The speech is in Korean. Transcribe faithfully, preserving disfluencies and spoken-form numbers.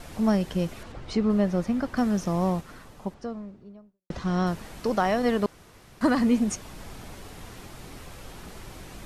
자꾸만 이렇게 곱씹으면서 생각하면서 걱정 인형들 다 또 나연이를 놓은 건 아닌지.